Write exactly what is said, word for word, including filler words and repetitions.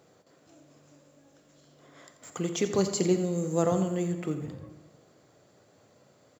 включи пластилиновую ворону на ютубе